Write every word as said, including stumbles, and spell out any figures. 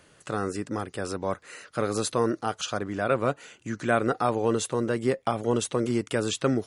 tranzit markazi bor. Qirg'iziston AQSh harbiylari va yuklarni Afg'onistondagi Afg'onistonga yetkazishda